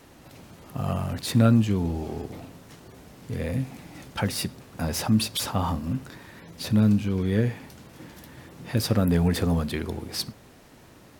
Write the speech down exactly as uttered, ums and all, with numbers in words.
아, 지난주에 팔십, 아, 삼십사 항 지난주에 해설한 내용을 제가 먼저 읽어보겠습니다.